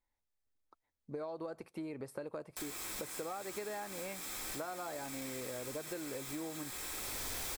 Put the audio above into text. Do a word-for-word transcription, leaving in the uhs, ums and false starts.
بيقعد وقت كتير، بيستهلك وقت كتير، بس بعد كده يعني ايه، لا لا يعني بجد ال- الفيو من